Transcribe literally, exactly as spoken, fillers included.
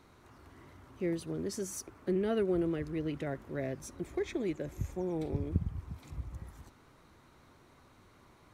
Here's one. This is another one of my really dark reds. Unfortunately, the phone